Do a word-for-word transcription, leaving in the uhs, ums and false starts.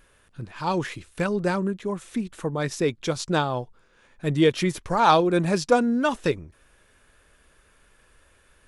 And how she fell down at your feet for my sake just now, and yet she's proud and has done nothing.